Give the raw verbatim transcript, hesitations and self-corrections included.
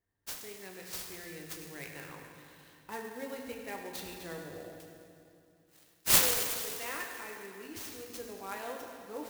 thing I'm experiencing right now. I really think that will change our role. So with that, I release you into the wild. Go